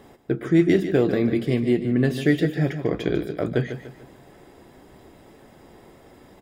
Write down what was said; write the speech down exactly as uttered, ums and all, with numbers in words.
The previous building became the administrative headquarters of the